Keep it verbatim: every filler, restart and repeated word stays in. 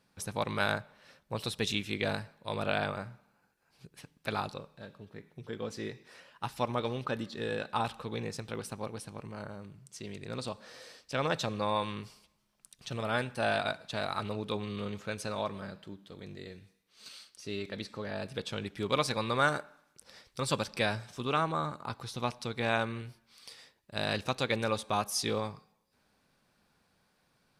queste forme molto specifiche, ombre, pelato, eh, comunque, comunque così, a forma comunque di eh, arco, quindi sempre questa for- queste forme simili, non lo so, secondo me ci hanno, ci hanno veramente, cioè, hanno avuto un, un'influenza enorme a tutto, quindi sì, capisco che ti piacciono di più, però secondo me, non so perché, Futurama ha questo fatto che, eh, il fatto che è nello spazio,